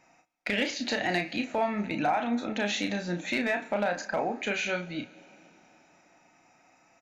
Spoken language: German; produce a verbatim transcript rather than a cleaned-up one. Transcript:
Gerichtete Energieformen wie Ladungsunterschiede sind viel wertvoller als chaotische wie